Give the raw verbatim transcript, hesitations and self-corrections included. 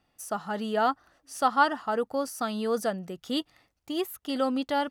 सहरीय सहरहरूको संयोजनदेखि तिस किलोमिटर